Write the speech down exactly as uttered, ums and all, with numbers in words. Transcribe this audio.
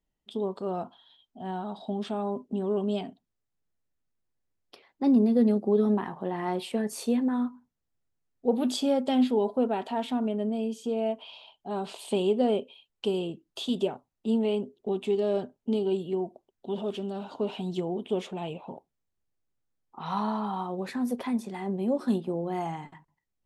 做个呃红烧牛肉面。那你那个牛骨头买回来需要切吗？我不切，但是我会把它上面的那一些呃肥的给剔掉，因为我觉得那个油骨头真的会很油，做出来以后。啊，我上次看起来没有很油哎。